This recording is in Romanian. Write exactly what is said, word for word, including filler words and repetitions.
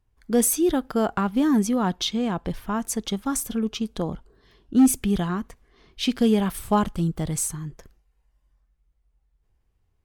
Găsiră că avea în ziua aceea pe față ceva strălucitor, inspirat și că era foarte interesant.